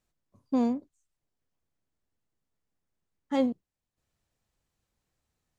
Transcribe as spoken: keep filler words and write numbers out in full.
हम्म। हाँ।